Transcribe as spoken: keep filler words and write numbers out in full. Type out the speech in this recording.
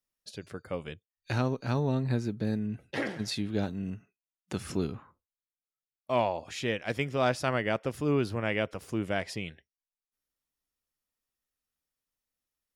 tested for COVID. How how long has it been since you've gotten the flu? Oh, shit. I think the last time I got the flu is when I got the flu vaccine.